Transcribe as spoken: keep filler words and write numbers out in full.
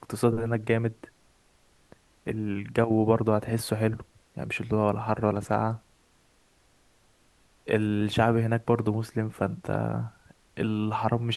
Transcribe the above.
الاقتصاد هناك جامد. الجو برضه هتحسه حلو، يعني مش اللي هو ولا حر ولا ساقعة. الشعب هناك برضه مسلم، فانت الحرام مش